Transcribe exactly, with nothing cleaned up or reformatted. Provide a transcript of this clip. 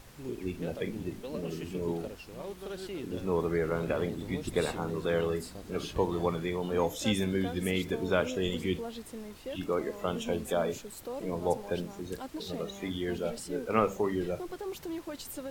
leaving that big, there's no, there's no other way around it. I think it was good to get it handled early, and it was probably one of the only off-season moves they made that was actually any good. You got your franchise guy, you know, locked in for another three years after, another four years after.